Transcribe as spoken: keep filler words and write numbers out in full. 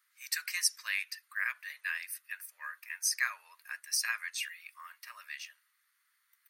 He took his plate, grabbed a knife and fork, and scowled at the savagery on television.